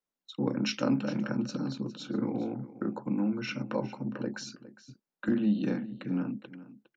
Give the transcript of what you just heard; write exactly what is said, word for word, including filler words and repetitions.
So entstand ein ganzer sozio-ökonomischer Baukomplex, Gülliye genannt.